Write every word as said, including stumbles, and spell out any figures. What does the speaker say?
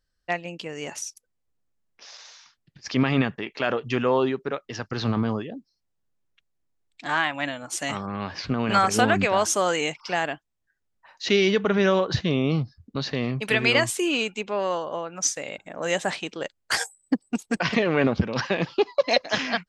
de alguien que odias. Es que imagínate, claro, yo lo odio, pero esa persona me odia. Ay, bueno, no sé. Ah, es una buena No, solo que pregunta. vos odies, claro. Sí, yo prefiero, sí, no sé, Y pero mira prefiero. si, tipo, o no sé, odias a Hitler. Bueno, pero